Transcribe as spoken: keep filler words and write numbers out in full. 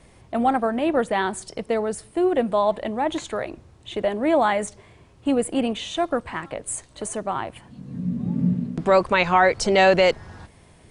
And one of her neighbors asked if there was food involved in registering. She then realized he was eating sugar packets to survive. It broke my heart to know that